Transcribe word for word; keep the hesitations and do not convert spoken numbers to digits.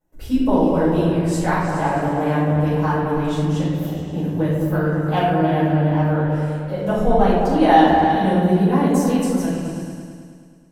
people were being extracted out of the land that they had a relationship, you know, with for ever and ever and ever. The whole idea, you know, the United States was a